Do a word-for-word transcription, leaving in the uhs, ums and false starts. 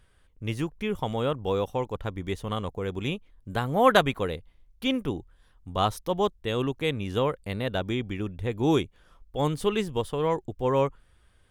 নিযুক্তিৰ সময়ত বয়সৰ কথা বিবেচনা নকৰে বুলি ডাঙৰ দাবী কৰে কিন্তু বাস্তৱত তেওঁলোকে নিজৰ এনে দাবীৰ বিৰুদ্ধে গৈ পঞ্চল্লিছ বছৰৰ ওপৰৰ